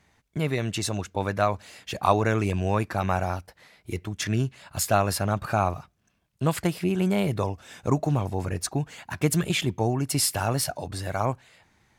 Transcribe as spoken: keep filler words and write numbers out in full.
Neviem, či som už povedal, že Aurel je môj kamarát. Je tučný a stále sa napcháva. No v tej chvíli nejedol, ruku mal vo vrecku a keď sme išli po ulici, stále sa obzeral